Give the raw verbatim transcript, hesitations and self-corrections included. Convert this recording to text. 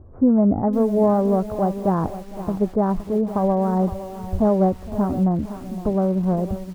human ever wore a look like that of the ghastly, hollow-eyed, pale-lipped countenance below the hood.